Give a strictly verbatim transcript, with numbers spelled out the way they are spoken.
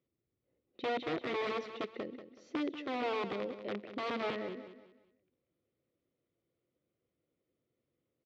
Ginger and rice chicken, Sichuan noodle, and plain naan.